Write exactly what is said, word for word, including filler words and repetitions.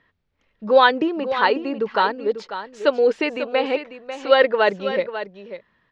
ਗੁਆਂਢੀ ਮਿਠਾਈ ਦੀ ਦੁਕਾਨ ਵਿੱਚ ਸਮੋਸੇ ਦੀ ਮਹਿਕ ਸਵਰਗ ਵਰਗੀ ਹੈ।